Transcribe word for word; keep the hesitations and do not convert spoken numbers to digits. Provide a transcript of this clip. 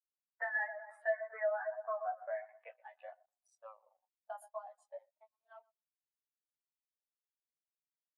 then I just like realized, oh, that's where I can get my job. So that's why I started picking up.